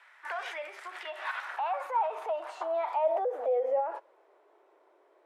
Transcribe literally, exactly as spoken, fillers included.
todos eles, porque essa receitinha é dos deuses, ó.